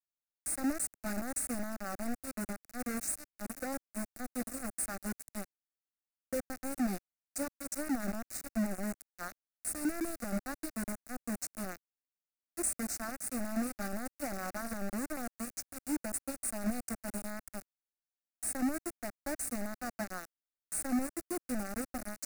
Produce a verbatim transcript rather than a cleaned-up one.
समस्त वानर सेना रावण के विरुद्ध रोष से अंतराल देता के लिए उत्साहित थी। दोपहर में जब विजय नामक शुभ मुहूर्त था, सेना ने लंका के विरुद्ध कूच किया। इस विशाल सेना में वानर के अलावा लंगूर और रीछ के भी दस्ते सैन्य टुकड़ियां थे। समुद्र तट पर सेना का पहाड़। समुद्र के किनारे पहुंच